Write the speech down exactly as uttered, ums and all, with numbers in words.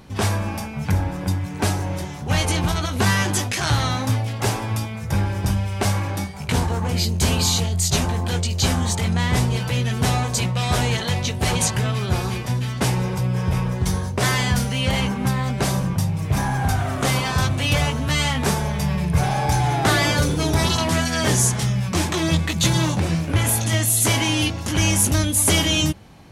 Waiting for the van to come. Corporation t-shirt, stupid bloody Tuesday, man. You've been a naughty boy, you let your face grow long. I am the Eggman. They are the Eggmen. I am the Walrus. Mister City Policeman sitting.